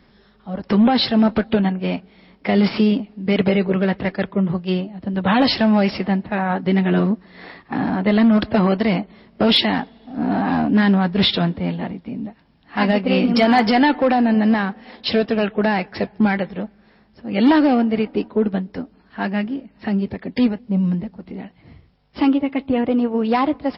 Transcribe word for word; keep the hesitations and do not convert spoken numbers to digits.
ಅವರು ತುಂಬಾ ಶ್ರಮ ಪಟ್ಟು ನನಗೆ ಕಲಿಸಿ ಬೇರೆ ಬೇರೆ ಗುರುಗಳ ಹತ್ರ ಕರ್ಕೊಂಡು ಹೋಗಿ ಅದೊಂದು ಬಹಳ ಶ್ರಮ ವಹಿಸಿದಂತಹ ದಿನಗಳು. ಅದೆಲ್ಲ ನೋಡ್ತಾ ಹೋದ್ರೆ ಬಹುಶಃ ನಾನು ಅದೃಷ್ಟವಂತೆ ಎಲ್ಲ ರೀತಿಯಿಂದ. ಹಾಗಾಗಿ ಜನ ಜನ ಕೂಡ ನನ್ನನ್ನ ಶ್ರೋತೃಗಳು ಕೂಡ ಅಕ್ಸೆಪ್ಟ್ ಮಾಡಿದ್ರು. ಸೊ ಎಲ್ಲಾಗ ಒಂದು ರೀತಿ ಕೂಡ್ ಬಂತು. ಹಾಗಾಗಿ ಸಂಗೀತ ಕಟ್ಟಿ ಇವತ್ತು ನಿಮ್ಮ ಮುಂದೆ ಕೂತಿದ್ದಾಳೆ. ಸಂಗೀತ ಕಟ್ಟಿ ಅವರೇ, ನೀವು ಯಾರ ಹತ್ರ